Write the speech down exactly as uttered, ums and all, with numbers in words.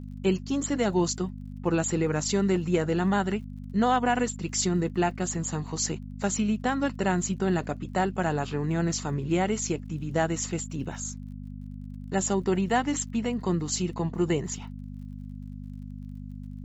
El quince de agosto, por la celebración del Día de la Madre, no habrá restricción de placas en San José, facilitando el tránsito en la capital para las reuniones familiares y actividades festivas. Las autoridades piden conducir con prudencia.